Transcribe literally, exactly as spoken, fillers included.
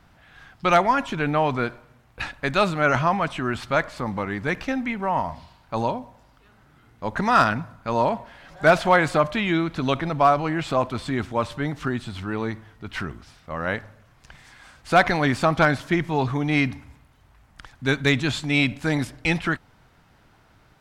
But I want you to know that it doesn't matter how much you respect somebody, they can be wrong. Hello? Oh, come on. Hello? That's why it's up to you to look in the Bible yourself to see if what's being preached is really the truth. All right? Secondly, sometimes people who need, they just need things intricate.